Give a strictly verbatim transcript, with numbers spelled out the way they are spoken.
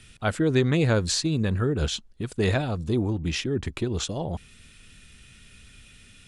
I fear they may have seen and heard us. If they have, they will be sure to kill us all."